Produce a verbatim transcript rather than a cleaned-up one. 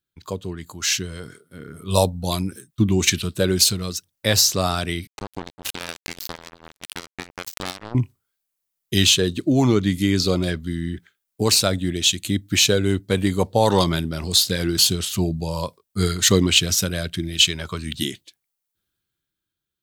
katolikus labban tudósított először az eszlári katolikus lelkészakról, és egy Ónodi Géza nevű országgyűlési képviselő pedig a parlamentben hozta először szóba Solymos Eszter eltűnésének az ügyét.